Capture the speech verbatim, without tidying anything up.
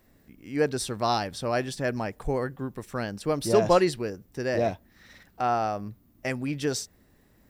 you had to survive. So I just had my core group of friends who I'm still yes. buddies with today. Yeah. Um, and we just